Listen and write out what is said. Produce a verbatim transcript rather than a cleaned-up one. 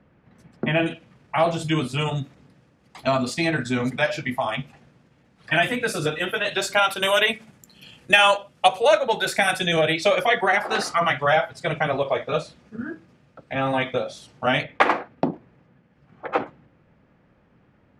And then I'll just do a zoom, uh, the standard zoom. That should be fine. And I think this is an infinite discontinuity. Now, a pluggable discontinuity, so if I graph this on my graph, it's going to kind of look like this. And like this, right?